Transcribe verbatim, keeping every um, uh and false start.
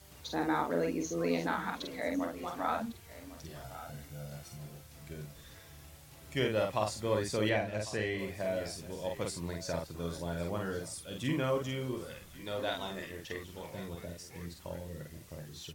them out really easily and not have to carry more than one rod. Yeah, no, that's another good, good uh, possibility. So yeah, S A has. Well, I'll put some links out to those lines. I wonder, it's, uh, do you know, do you, uh, you know that line that interchangeable thing? What that thing's called, or you probably just